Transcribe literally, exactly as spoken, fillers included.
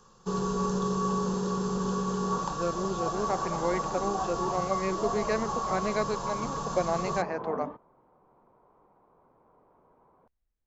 जरूर जरूर, आप इनवाइट करो, जरूर आऊंगा। मेरे को भी क्या, मेरे को खाने का तो इतना नहीं, मेरे को बनाने का है थोड़ा।